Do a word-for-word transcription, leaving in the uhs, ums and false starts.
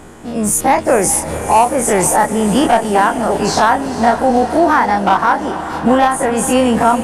inspectors, officers at hindi patiyak na opisyal na kumukuha ng bahagi mula sa receiving company.